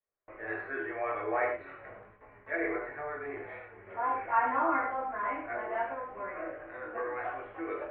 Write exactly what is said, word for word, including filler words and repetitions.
And it says you want a light. Eddie, what the hell are these? I, I know, aren't those nice? Uh, I got those for you. Uh, what am I supposed to do with them?